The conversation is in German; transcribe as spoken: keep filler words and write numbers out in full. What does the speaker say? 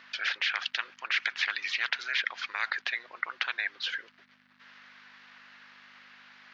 Wirtschaftswissenschaften und spezialisierte sich auf Marketing und Unternehmensführung.